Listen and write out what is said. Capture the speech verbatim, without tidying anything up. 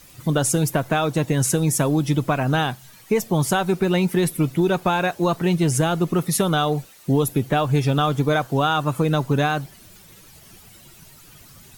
Fundação Estatal de Atenção em Saúde do Paraná, responsável pela infraestrutura para o aprendizado profissional. O Hospital Regional de Guarapuava foi inaugurado